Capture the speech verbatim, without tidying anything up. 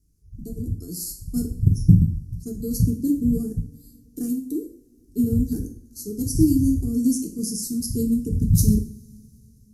developers or for those people who are trying to learn Hadoop. So that's the reason all these ecosystems came into picture